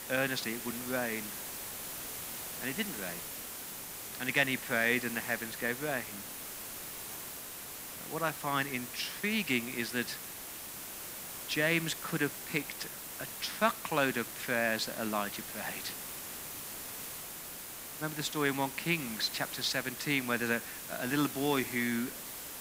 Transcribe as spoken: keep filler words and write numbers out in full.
earnestly it wouldn't rain. And it didn't rain. And again he prayed and the heavens gave rain. What I find intriguing is that James could have picked a truckload of prayers that Elijah prayed. Remember the story in First Kings chapter seventeen where there's a, a little boy who